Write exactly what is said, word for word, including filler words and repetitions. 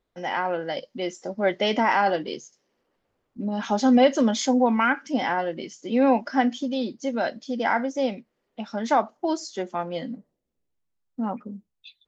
analyst 或者 data analyst，没好像没怎么升过 marketing analyst，因为我看 T D 基本 T D R B C 也很少 post 这方面的。那个